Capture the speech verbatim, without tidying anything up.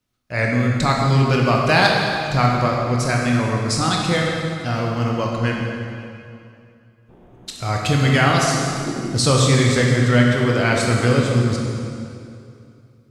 And we'll talk a little bit about that, talk about what's happening over at Masonic Care. Uh, we want to welcome in uh, Kim McGallis, Associate Executive Director with Ashler Village, with